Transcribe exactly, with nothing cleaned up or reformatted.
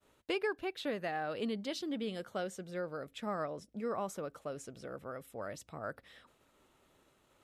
Bigger picture, though, in addition to being a close observer of Charles, you're also a close observer of Forest Park.